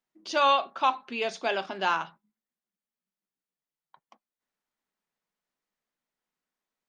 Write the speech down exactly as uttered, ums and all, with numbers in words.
To copi os gwelwch yn dda.